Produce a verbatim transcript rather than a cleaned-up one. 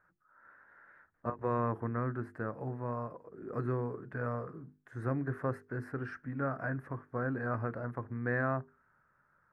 Aber Ronaldo ist der over, also der zusammengefasst bessere Spieler, einfach weil er halt einfach mehr